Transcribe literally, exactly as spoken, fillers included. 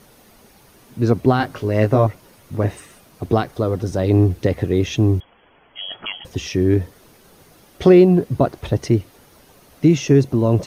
There's a black leather with a black flower design decoration. The shoe. Plain but pretty. These shoes belong